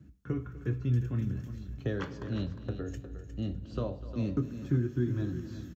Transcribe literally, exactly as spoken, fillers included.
Cook fifteen to twenty minutes. Carrots in, pepper in, salt in. Cook two to three minutes.